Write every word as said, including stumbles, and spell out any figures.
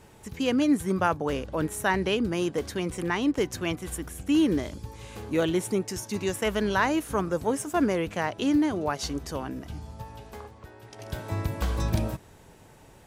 six p m in Zimbabwe on Sunday, May the twenty-ninth, twenty sixteen. You're listening to Studio seven live from the Voice of America in Washington.